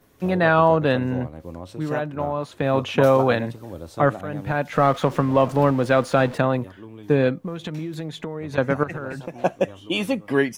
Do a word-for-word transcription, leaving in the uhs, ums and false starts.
hanging out, and we were at an All Else Failed show, and our friend Pat Troxel from Lovelorn was outside telling the most amusing stories I've ever heard. He's a great